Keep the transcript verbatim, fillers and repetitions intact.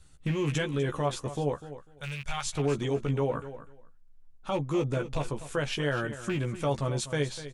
He moved gently across the floor, and then passed toward the open door. How good that puff of fresh air and freedom felt on his face!